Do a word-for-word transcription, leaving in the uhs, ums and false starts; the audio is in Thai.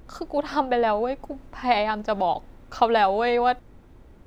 คือกูทำไปแล้วเว้ยกูพยายามจะบอกเขาแล้วเว้ยว่า